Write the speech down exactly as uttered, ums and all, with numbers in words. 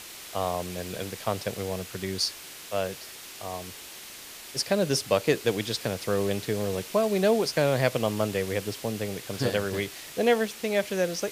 um, and and the content we want to produce. But um, it's kind of this bucket that we just kind of throw into, and we're like, well, we know what's going to happen on Monday. We have this one thing that comes out every week. Then everything after that is like,